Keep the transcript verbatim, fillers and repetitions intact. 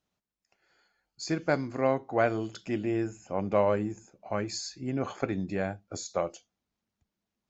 Sir Benfro gweld gilydd ond oedd, oes, un o'ch ffrindiau, ystod.